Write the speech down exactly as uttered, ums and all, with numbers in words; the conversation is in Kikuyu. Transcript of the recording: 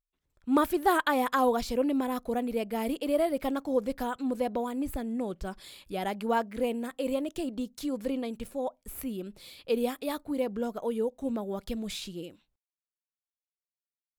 Mabithaa aya a ugacero ni marakũranire ngari ĩrĩa ĩrerĩkana kũhũthĩka mũthemba wa Nissan Note ya rangi wa grey na ĩrĩa nĩ K D Q three ninety-four C ĩrĩa yakuire blogger ũyũ kuma gwake mũciĩ.